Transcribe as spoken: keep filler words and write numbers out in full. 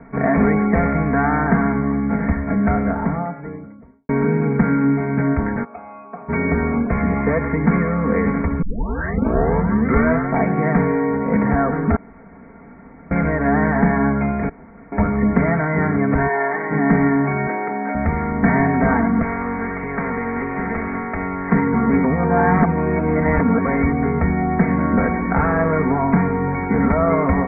Every second I'm another heartbeat. You said for you it's I guess it helps my name it out. Once again I am your man, and I know that you'll be leaving me without me in every way. But I will want your love.